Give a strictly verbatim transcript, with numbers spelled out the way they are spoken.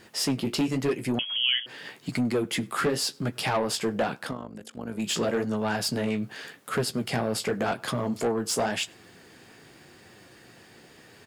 sink your teeth into it. If you want, you can go to chris mcallister dot com. That's one of each letter in the last name. chris mcallister dot com forward slash